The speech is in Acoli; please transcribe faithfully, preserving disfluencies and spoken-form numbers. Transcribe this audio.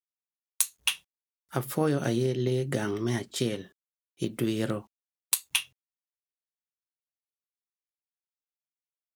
Apwoyo aye lee gang me acel i dwiro.